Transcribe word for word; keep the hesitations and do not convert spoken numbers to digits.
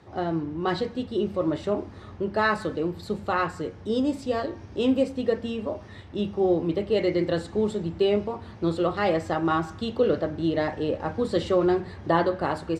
Um, mas tiki informação, um caso de sua fase inicial, investigativo, e com muita quer no transcurso de tempo, nós lo haya mais que colo tabira e acusação dado caso que